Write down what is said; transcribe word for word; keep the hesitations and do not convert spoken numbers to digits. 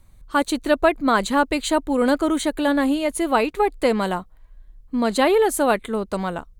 हा चित्रपट माझ्या अपेक्षा पूर्ण करू शकला नाही याचे वाईट वाटतेय मला. मजा येईल असं वाटलं होतं मला.